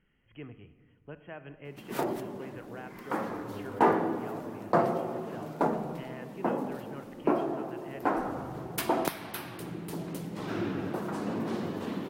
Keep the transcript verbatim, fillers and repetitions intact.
It's gimmicky. Let's have an edge-to-edge display that wraps around the reality itself. And, you know, there's notifications on that edge.